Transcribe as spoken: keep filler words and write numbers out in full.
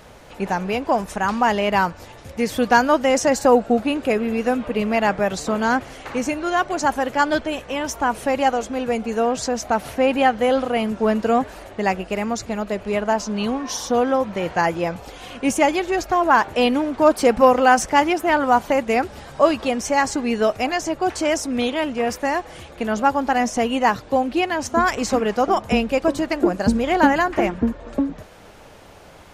Y también con Fran Valera, disfrutando de ese show cooking que he vivido en primera persona y sin duda pues acercándote esta Feria dos mil veintidós, esta Feria del Reencuentro, de la que queremos que no te pierdas ni un solo detalle. Y si ayer yo estaba en un coche por las calles de Albacete, hoy quien se ha subido en ese coche es Miguel Yeste, que nos va a contar enseguida con quién está y sobre todo en qué coche te encuentras. Miguel, adelante.